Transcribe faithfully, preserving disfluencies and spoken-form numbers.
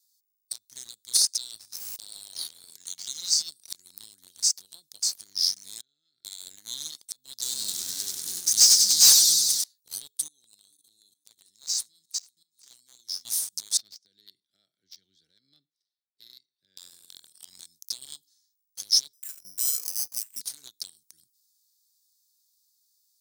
appeler l'apostat par l'Église, et le nom lui restera parce que Julien, lui, abandonne le christianisme, retourne au paganisme, permet aux Juifs de s'installer à Jérusalem et euh, en même temps projette de reconstituer le temple.